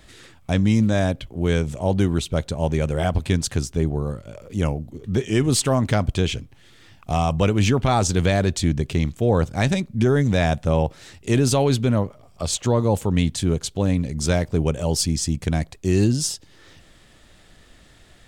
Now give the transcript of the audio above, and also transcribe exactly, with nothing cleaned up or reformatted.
I mean that with all due respect to all the other applicants, because they were, uh, you know, it was strong competition. Uh, but it was your positive attitude that came forth. I think during that, though, it has always been a, a struggle for me to explain exactly what L C C Connect is.